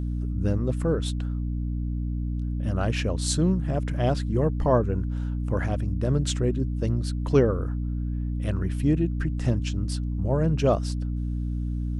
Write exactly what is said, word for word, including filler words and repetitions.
than the first. And I shall soon have to ask your pardon for having demonstrated things clearer, and refuted pretensions more unjust.